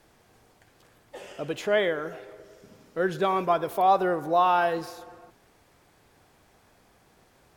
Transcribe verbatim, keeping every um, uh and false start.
A betrayer, urged on by the father of lies,